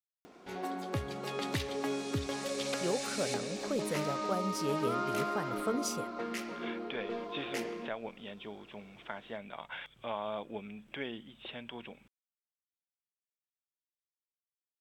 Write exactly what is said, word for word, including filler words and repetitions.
有可能会增加关节炎罹患的风险。对，这是我们在我们研究中发现的。呃，我们对一千多种